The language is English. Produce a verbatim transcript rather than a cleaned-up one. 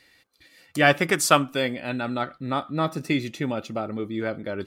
Yeah, I think it's something, and I'm not not not to tease you too much about a movie you haven't got to